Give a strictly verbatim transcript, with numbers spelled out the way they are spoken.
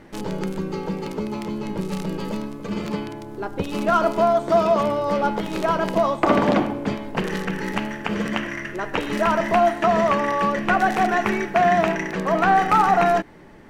La tira al pozo, la tira al pozo, la tira al pozo, cada que me dice, ole, more.